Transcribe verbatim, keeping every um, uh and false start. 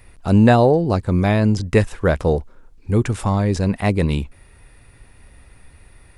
A knell, like a man's death rattle, notifies an agony.